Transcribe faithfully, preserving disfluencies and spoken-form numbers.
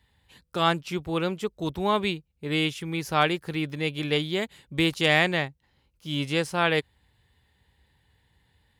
कांचीपुरम च कुतुआं बी रेशमी साड़ी खरीदने गी लेइयै बेचैन ऐ की जे साढ़े